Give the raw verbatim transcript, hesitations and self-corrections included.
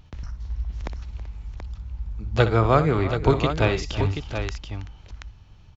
Договаривай по-китайски.